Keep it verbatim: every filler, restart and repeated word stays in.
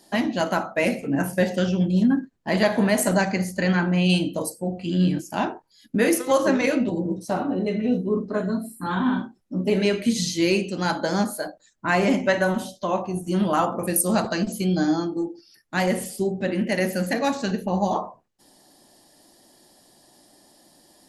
né? Já está perto, né? As festas juninas, aí já começa a dar aqueles treinamentos aos pouquinhos, sabe? Meu esposo é Uhum. meio duro, sabe? Ele é meio duro para dançar, não tem meio que jeito na dança. Aí a gente vai dar uns toquezinhos lá, o professor já está ensinando. Aí é super interessante. Você gosta de forró?